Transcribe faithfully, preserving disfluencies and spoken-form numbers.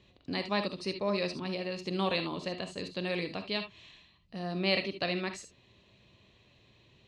näitä vaikutuksia Pohjoismaihin ja tietysti Norja nousee tässä just ton öljyn takia merkittävimmäksi.